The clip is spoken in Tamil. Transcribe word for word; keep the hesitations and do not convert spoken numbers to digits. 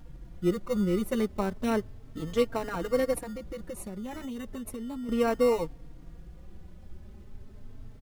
இருக்கும் நெரிசலை பார்த்தால் இன்றைக்கான அலுவலக சந்திப்பிற்கு சரியான நேரத்தில் செல்ல முடியாதோ?